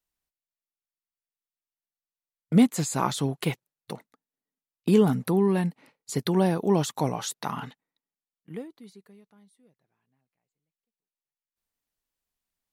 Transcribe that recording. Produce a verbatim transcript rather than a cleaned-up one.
Metsässä asuu kettu. Illan tullen se tulee ulos kolostaan. Löytyisikö jotain syötävää?